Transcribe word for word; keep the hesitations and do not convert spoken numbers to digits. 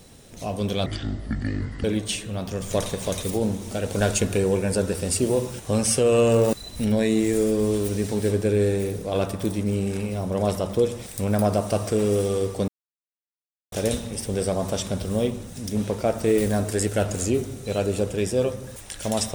având la Pelici, un antrenor foarte, foarte bun, care pune accent pe organizare defensivă, însă noi, din punct de vedere al atitudinii, am rămas datori, nu ne-am adaptat condițiilor de teren, este un dezavantaj pentru noi. Din păcate ne-am trezit prea târziu, era deja trei zero, cam asta